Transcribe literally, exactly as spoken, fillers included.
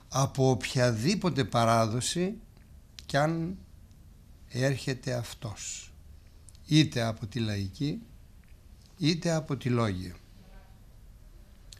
από οποιαδήποτε παράδοση κι αν έρχεται αυτός, είτε από τη λαϊκή είτε από τη λόγια.